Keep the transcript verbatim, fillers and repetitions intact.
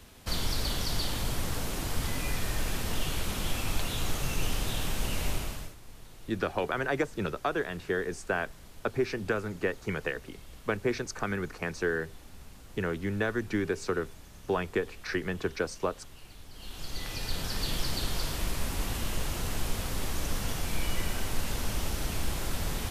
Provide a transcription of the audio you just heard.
The hope, I mean, I guess, you know, the other end here is that a patient doesn't get chemotherapy. When patients come in with cancer, you know, you never do this sort of blanket treatment of just let's